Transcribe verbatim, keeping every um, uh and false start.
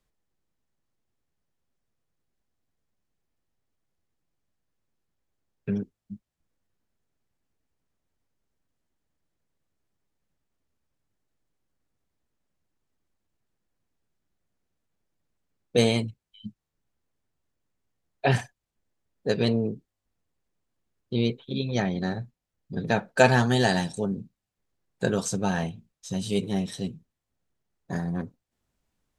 อืมเป็นอ่ะแต่เป็นชีวิตที่ยิ่งใหญ่นะเหมือนกับก็ทำให้หลายๆคนสะดวกสบายใช้ชีวิตง่ายขึ้นอ่า